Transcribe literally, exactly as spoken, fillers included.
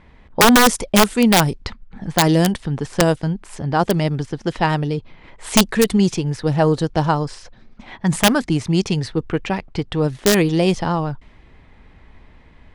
Almost every night, as I learned from the servants and other members of the family, secret meetings were held at the house, and some of these meetings were protracted to a very late hour.